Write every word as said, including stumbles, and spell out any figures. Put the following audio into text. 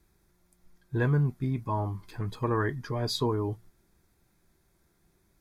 Lemon bee balm can tolerate dry soil.